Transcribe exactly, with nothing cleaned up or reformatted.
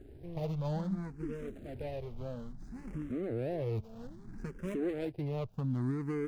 I'll be mowing. My dad is mowing. Alright. So we're hiking out from the river